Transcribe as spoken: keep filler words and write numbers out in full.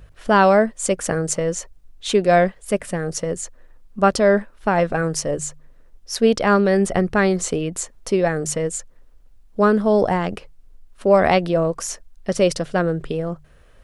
Flour, six ounces. Sugar, six ounces. Butter, five ounces. Sweet almonds and pine seeds, two ounces. One whole egg. Four egg yolks. A taste of lemon peel.